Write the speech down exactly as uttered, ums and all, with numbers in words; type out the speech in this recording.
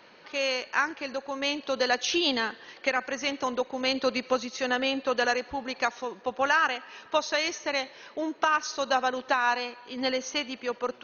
che anche il documento della Cina, che rappresenta un documento di posizionamento della Repubblica Popolare, possa essere un passo da valutare nelle sedi più opportune.